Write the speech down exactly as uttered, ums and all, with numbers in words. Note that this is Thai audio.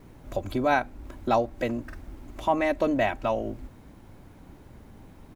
ผมคิดว่าเราเป็นพ่อแม่ต้นแบบเรา